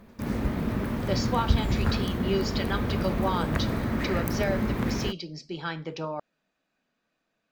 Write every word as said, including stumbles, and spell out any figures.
The SWAT entry team used an optical wand to observe the proceedings behind the door.